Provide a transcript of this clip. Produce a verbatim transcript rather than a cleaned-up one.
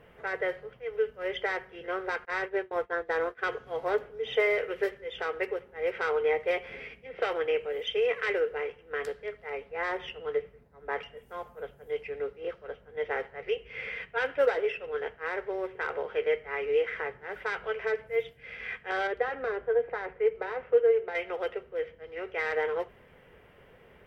بعد از ظهر امروز بارش در گیلان و غرب مازندران هم آغاز میشه. روز سه‌شنبه گستره فعالیت این سامانه بارشی علاوه بر این مناطق در یزد، شمال سیستان، بلوچستان، خراسان جنوبی، خراسان رضوی و همینطور برای شمال غرب و سواحل دریای خزر فعال هستش. در مناطق سرسه برف رو داریم برای نقاط کوهستانی و گردنه‌ها